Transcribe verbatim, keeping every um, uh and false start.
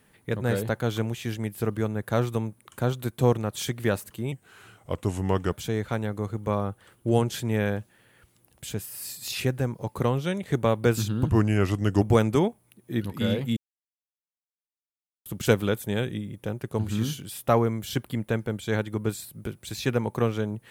Jedna okay. jest taka, że musisz mieć zrobiony każdą, każdy tor na trzy gwiazdki. A to wymaga... Przejechania go chyba łącznie przez siedem okrążeń, chyba bez mhm. popełnienia żadnego błędu. I, okay. i, i przewlec, nie? I ten, tylko mhm. musisz stałym, szybkim tempem przejechać go bez, bez, przez siedem okrążeń